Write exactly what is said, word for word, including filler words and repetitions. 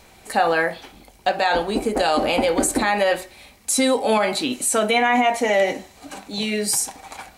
color about a week ago, and it was kind of too orangey. So then I had to use